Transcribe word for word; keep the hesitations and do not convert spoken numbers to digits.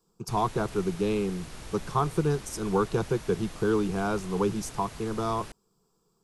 talk after the game, the confidence and work ethic that he clearly has and the way he's talking about